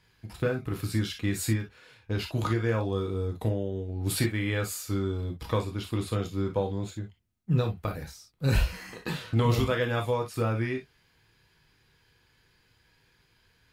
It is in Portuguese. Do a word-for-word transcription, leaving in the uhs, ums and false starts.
importante para fazer esquecer a escorregadela com o C D S por causa das declarações de Paulo Núncio? Não me parece. Não ajuda a ganhar votos a AD?